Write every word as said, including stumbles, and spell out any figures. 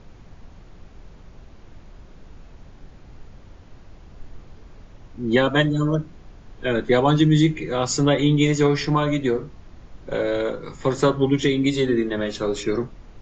Ya ben yanlış, evet, yabancı müzik aslında İngilizce hoşuma gidiyor. Ee, fırsat buldukça İngilizce de dinlemeye çalışıyorum.